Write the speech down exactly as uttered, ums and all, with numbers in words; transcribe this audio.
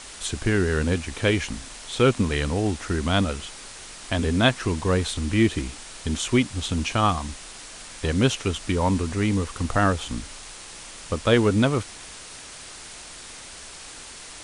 superior in education, certainly in all true manners, and in natural grace and beauty, in sweetness and charm, their mistress beyond a dream of comparison. But they would never